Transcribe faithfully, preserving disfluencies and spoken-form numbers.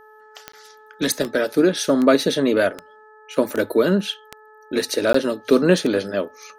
Les temperatures són baixes en hivern; són freqüents les gelades nocturnes i les neus.